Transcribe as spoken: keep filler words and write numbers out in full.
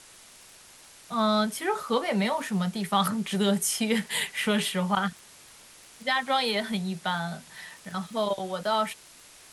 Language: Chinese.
嗯、其实河北没有什么地方值得去，说实话，石家庄也很一般。然后我倒是。